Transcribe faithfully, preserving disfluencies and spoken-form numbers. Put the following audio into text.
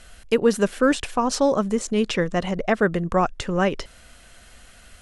It was the first fossil of this nature that had ever been brought to light.